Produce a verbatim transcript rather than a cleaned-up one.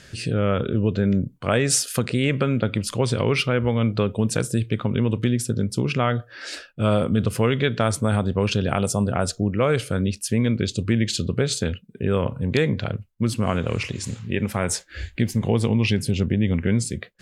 äh, über den Preis vergeben. Da gibt es große Ausschreibungen. Der grundsätzlich bekommt immer der Billigste den Zuschlag, äh, mit der Folge, dass nachher die Baustelle alles andere als gut läuft, weil nicht zwingend ist der Billigste der Beste. Eher im Gegenteil. Muss man auch nicht ausschließen. Jedenfalls gibt es einen großen Unterschied zwischen billig und günstig.